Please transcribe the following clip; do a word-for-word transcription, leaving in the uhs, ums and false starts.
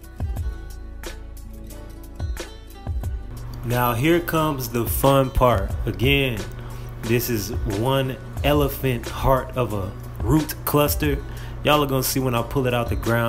Now here comes the fun part. Again, this is one elephant heart of a root cluster. Y'all are gonna see when I pull it out the ground.